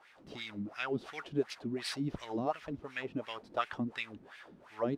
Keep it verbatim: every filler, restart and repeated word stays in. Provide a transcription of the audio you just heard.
team. I was fortunate to receive a lot of information about duck hunting right